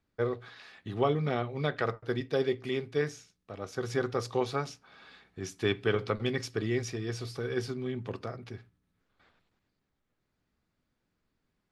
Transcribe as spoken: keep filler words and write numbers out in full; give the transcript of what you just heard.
Tener igual una, una carterita ahí de clientes para hacer ciertas cosas, este, pero también experiencia y eso está- eso es muy importante.